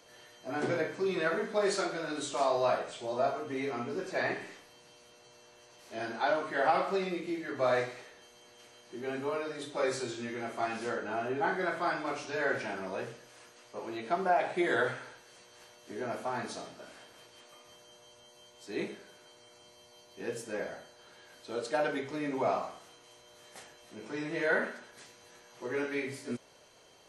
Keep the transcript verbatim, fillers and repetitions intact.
And I'm going to clean every place I'm going to install lights. Well, that would be under the tank. And I don't care how clean you keep your bike, you're going to go into these places and you're going to find dirt. Now, you're not going to find much there generally, but when you come back here, you're going to find something. See? It's there. So it's got to be cleaned well. And clean here, we're going to be